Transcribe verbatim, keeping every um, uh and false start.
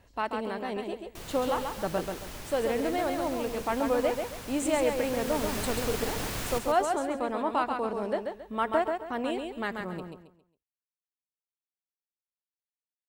பார்த்தீங்கன்னாக்கா இன்னைக்கு சோலா double. So இது ரெண்டுமே வந்து உங்களுக்கு பண்ணும்போது ஈஸியாக எப்படிங்கிறது உங்களுக்கு சொல்லி கொடுக்குறேன். ஸோ ஃபர்ஸ்ட் வந்து இப்போ நம்ம பார்க்க போகிறது வந்து மட்டர் பன்னீர் மேக்ரோனி.